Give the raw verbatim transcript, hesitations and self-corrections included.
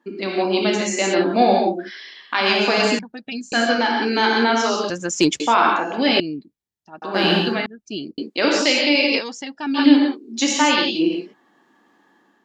eu morri, mas esse ano eu morro. Aí foi assim que eu fui pensando na, na, nas outras, assim, tipo, ah, tá doendo, tá doendo, mas assim, eu sei que eu sei o caminho de sair.